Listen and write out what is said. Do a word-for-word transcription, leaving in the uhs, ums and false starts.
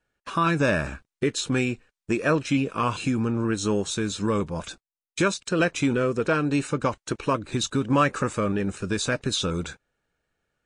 Hi there, it's me, the L G R Human Resources Robot. Just to let you know that Andy forgot to plug his good microphone in for this episode.